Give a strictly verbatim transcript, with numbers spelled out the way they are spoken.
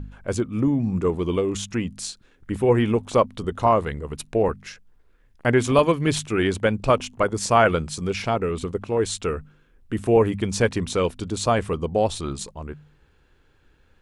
as it loomed over the low streets before he looks up to the carving of its porch. And his love of mystery has been touched by the silence and the shadows of the cloister before he can set himself to decipher the bosses on it.